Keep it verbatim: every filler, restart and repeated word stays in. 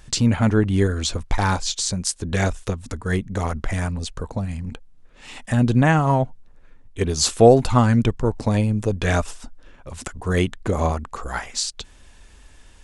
eighteen hundred years have passed since the death of the great god Pan was proclaimed, and now it is full time to proclaim the death of the great God Christ.